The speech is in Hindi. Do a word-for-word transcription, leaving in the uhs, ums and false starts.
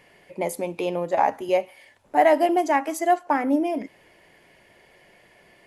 फिटनेस मेंटेन हो जाती है। पर अगर मैं जाके सिर्फ पानी में